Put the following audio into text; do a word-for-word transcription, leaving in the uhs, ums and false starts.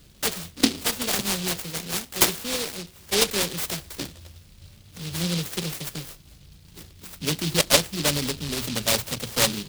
das sind einfach hier zusammen, ja? Also viel rote ist das. Und nur wenn ich viel ist das nicht. Wird dir hier auch wieder eine lückenlose Beweiskette vorliegen?